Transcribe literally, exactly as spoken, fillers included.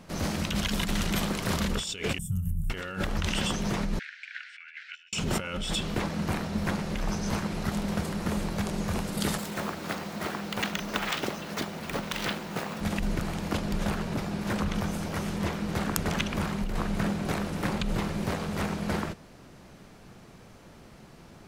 Safe here. Just fast.